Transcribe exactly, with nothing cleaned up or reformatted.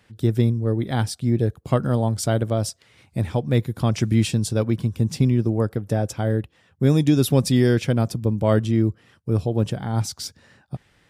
giving, where we ask you to partner alongside of us and help make a contribution so that we can continue the work of Dad's Hired. We only do this once a year, try not to bombard you with a whole bunch of asks.